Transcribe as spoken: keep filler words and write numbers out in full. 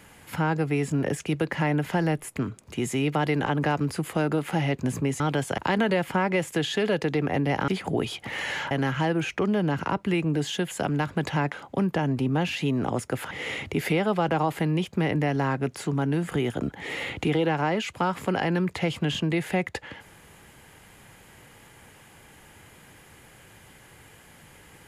gewesen, es gebe keine Verletzten. Die See war den Angaben zufolge verhältnismäßig. Einer der Fahrgäste schilderte dem N D R sich ruhig. Eine halbe Stunde nach Ablegen des Schiffs am Nachmittag und dann die Maschinen ausgefallen. Die Fähre war daraufhin nicht mehr in der Lage zu manövrieren. Die Reederei sprach von einem technischen Defekt.